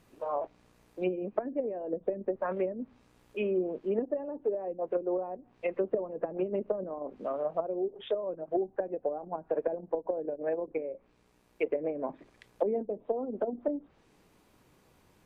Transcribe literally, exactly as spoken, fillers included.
no, mi infancia y adolescente también, y, y no será en la ciudad, en otro lugar. Entonces, bueno, también eso nos, nos, nos da orgullo, nos gusta que podamos acercar un poco de lo nuevo que, que tenemos. Hoy empezó, entonces...